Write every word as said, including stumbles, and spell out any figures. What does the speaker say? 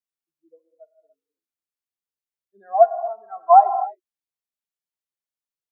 because we don't trust anything. And there are some in our life